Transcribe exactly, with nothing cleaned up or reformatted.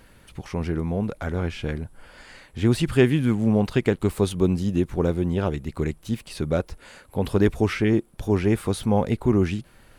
pour changer le monde à leur échelle. J'ai aussi prévu de vous montrer quelques fausses bonnes idées pour l'avenir avec des collectifs qui se battent contre des projets, projets faussement écologiques.